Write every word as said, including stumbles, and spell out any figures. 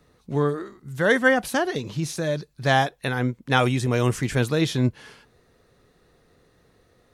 were very, very upsetting. He said that, and I'm now using my own free translation,